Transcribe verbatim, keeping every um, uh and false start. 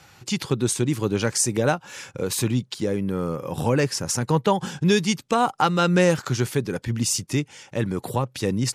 Le titre de ce livre de Jacques Ségala, euh, celui qui a une Rolex à cinquante ans, « Ne dites pas à ma mère que je fais de la publicité, elle me croit pianiste ».